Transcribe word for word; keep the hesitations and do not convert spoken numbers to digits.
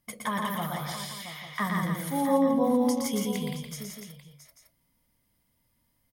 advice, and the forewarned ticket.